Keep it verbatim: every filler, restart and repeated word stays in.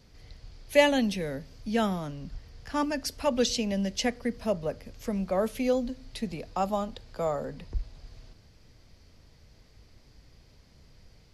Valinger, Jan. Comics publishing in the Czech Republic, from Garfield to the Avant-Garde.